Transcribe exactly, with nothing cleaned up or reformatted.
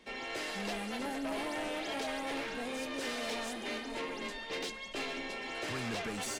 Bring the bass.